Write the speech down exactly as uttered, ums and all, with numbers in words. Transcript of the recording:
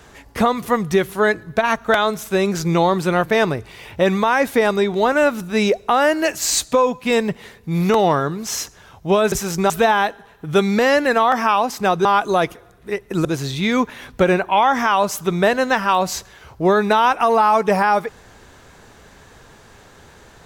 come from different backgrounds, things, norms in our family. In my family, one of the unspoken norms was this is not that the men in our house, now not like this is you, but in our house, the men in the house were not allowed to have